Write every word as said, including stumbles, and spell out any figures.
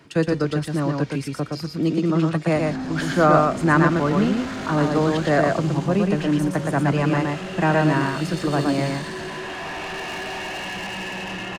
čo je to dočasné útočisko. To sú niekedy možno také už známe pojmy, ale dôležité o tom hovoriť, takže my sa tak zameriame práve na vysvetľovanie